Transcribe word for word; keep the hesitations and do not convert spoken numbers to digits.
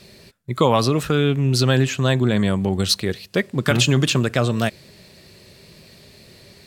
Никола Лазаров е за мен лично най-големия български архитект, макар че не обичам да казвам най-